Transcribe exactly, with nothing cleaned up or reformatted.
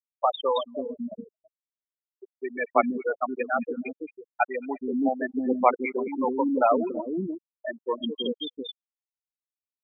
pasó a todo el primer partido del campeonato, había muchos momentos de partido uno contra uno, entonces